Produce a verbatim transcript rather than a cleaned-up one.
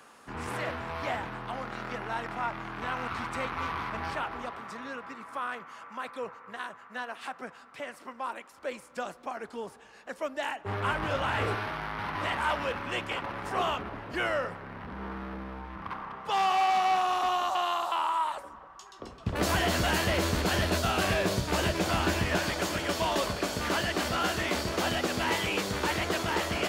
She said, yeah, I want you to get a lollipop, and I want you to take me and chop me up into little bitty fine micro, not, not a hyper panspermatic space dust particles. And from that, I realized that I would lick it from your balls! I like the money, I like the money, I like the money, I lick it from your balls. I like the money, I like the money, I like the money,